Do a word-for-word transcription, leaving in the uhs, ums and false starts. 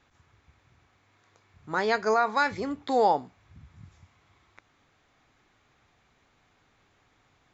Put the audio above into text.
моя голова винтом